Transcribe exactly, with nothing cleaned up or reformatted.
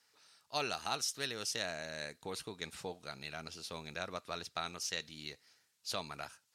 aller helst vil jeg jo se Kolskogen foran i denne sesongen. Det hadde vært veldig spennende å se de sammen der.